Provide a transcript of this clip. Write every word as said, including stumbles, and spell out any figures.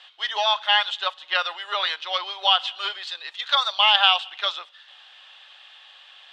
We do all kinds of stuff together. We really enjoy. We watch movies, and if you come to my house because of